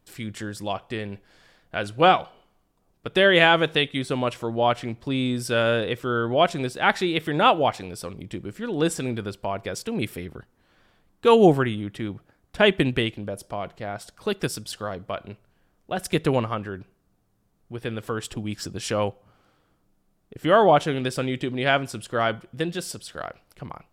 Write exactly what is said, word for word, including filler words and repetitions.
futures locked in as well. But there you have it. Thank you so much for watching. Please, uh, if you're watching this, actually, if you're not watching this on YouTube, if you're listening to this podcast, do me a favor. Go over to YouTube, type in Bacon Bets Podcast, click the subscribe button. Let's get to one hundred within the first two weeks of the show. If you are watching this on YouTube and you haven't subscribed, then just subscribe. Come on.